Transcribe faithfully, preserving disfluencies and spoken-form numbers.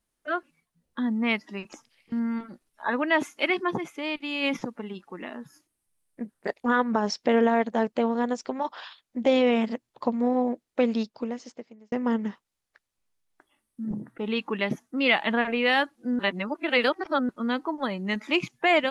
A Netflix. Mm, algunas, ¿eres más de series o películas? Ambas, pero la verdad tengo ganas como de ver como películas este fin de semana. Mm, películas. Mira, en realidad, no tengo que reír, no, no como de Netflix, pero